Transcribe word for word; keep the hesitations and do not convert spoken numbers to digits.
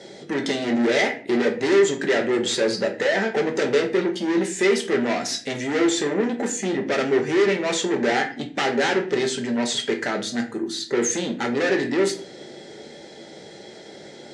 por quem Ele é, Ele é Deus, o Criador dos céus e da terra, como também pelo que Ele fez por nós. Enviou o seu único Filho para morrer em nosso lugar e pagar o preço de nossos pecados na cruz. Por fim, a glória de Deus